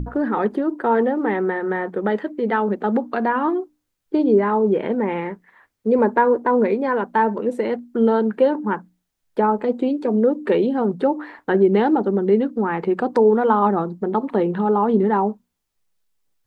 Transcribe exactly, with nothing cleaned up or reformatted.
Cứ hỏi trước coi nếu mà mà mà tụi bay thích đi đâu thì tao book ở đó, chứ gì đâu, dễ mà. Nhưng mà tao tao nghĩ nha là tao vẫn sẽ lên kế hoạch cho cái chuyến trong nước kỹ hơn chút, tại vì nếu mà tụi mình đi nước ngoài thì có tour nó lo rồi, mình đóng tiền thôi, lo gì nữa đâu.